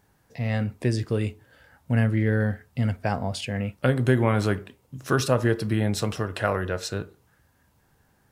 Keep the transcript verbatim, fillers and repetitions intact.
and physically whenever you're in a fat loss journey? I think a big one is like, first off, you have to be in some sort of calorie deficit.